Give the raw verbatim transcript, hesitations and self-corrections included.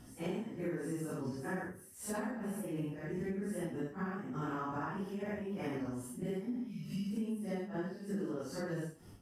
and irresistible desserts. Start by saving thirty-three percent with Prime on all body care and candles. Then, fifteen cent punches to the little service.